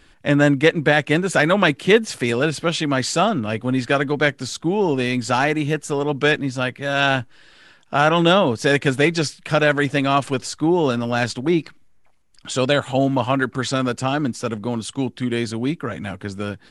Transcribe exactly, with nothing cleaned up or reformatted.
and then getting back into this. I know my kids feel it, especially my son. Like when he's got to go back to school, the anxiety hits a little bit, and he's like, uh, I don't know. Because they just cut everything off with school in the last week. So they're home one hundred percent of the time instead of going to school two days a week right now because the